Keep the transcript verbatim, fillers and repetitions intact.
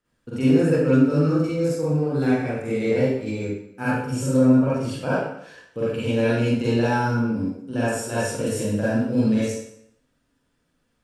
¿Lo tienes de pronto no tienes como la cartelera de qué artistas van a participar? Porque generalmente la, mm, las, las presentan un mes